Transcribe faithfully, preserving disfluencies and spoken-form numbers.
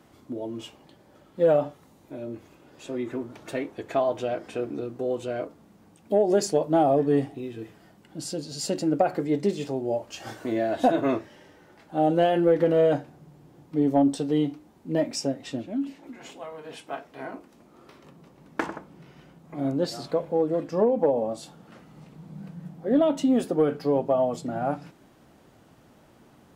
ones. Yeah. Um, so you can take the cards out, um, the boards out. All this lot now will be easy. Sit, sit in the back of your digital watch. Yes. And then we're going to move on to the next section. Just lower this back down. And this has got all your drawbars. Are you allowed to use the word drawbars now?